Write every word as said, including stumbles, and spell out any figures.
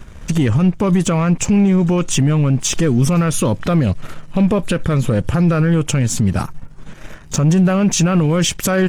특히 헌법이 정한 총리 후보 지명 원칙에 우선할 수 없다며 헌법재판소에 판단을 요청했습니다. 전진당은 지난 오월 십사일